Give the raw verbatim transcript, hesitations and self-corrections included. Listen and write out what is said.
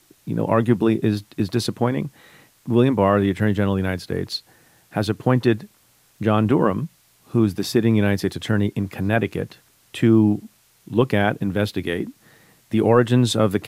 you know, arguably is is disappointing. William Barr, the Attorney General of the United States, has appointed John Durham, who's the sitting United States Attorney in Connecticut, to look at, investigate the origins of the